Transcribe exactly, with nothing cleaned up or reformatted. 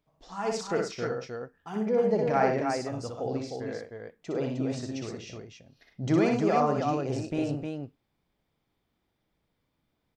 apply Scripture under the guidance of the Holy Spirit to a new situation. Doing theology is being